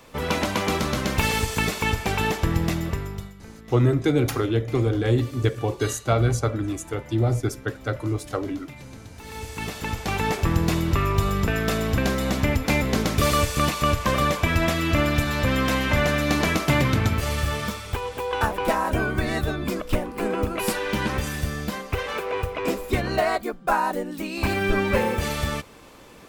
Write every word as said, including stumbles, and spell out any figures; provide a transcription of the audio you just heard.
Ponente del proyecto de ley de potestades administrativas de espectáculos taurinos. Your body lead the way.